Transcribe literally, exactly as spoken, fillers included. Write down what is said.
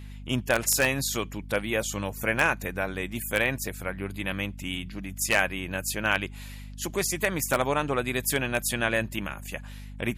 In tal senso, tuttavia, sono frenate dalle differenze fra gli ordinamenti giudiziari nazionali. Su questi temi sta lavorando la Direzione Nazionale Antimafia.